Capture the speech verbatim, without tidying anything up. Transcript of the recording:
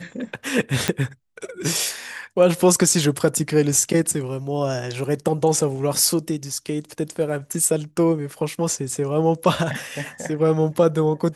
Moi, je pense que si je pratiquerais le skate, c'est vraiment, euh, j'aurais tendance à vouloir sauter du skate, peut-être faire un petit salto, mais franchement, c'est c'est vraiment pas, c'est vraiment pas de mon côté.